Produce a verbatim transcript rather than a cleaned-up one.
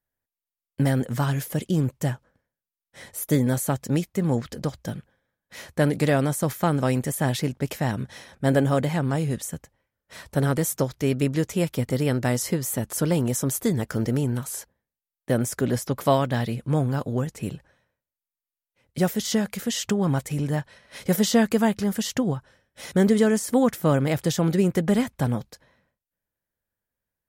Men varför inte? Stina satt mitt emot dottern. Den gröna soffan var inte särskilt bekväm, men den hörde hemma i huset. Den hade stått i biblioteket i Renbergshuset så länge som Stina kunde minnas. Den skulle stå kvar där i många år till. Jag försöker förstå, Mathilde. Jag försöker verkligen förstå. Men du gör det svårt för mig eftersom du inte berättar något.